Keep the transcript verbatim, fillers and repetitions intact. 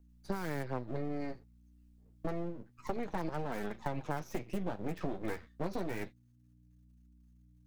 ใช่ครับมันมันเขามีความอร่อยและความคลาสสิกที่บอกไม่ถูกเลยแล้วส่วนใหญ่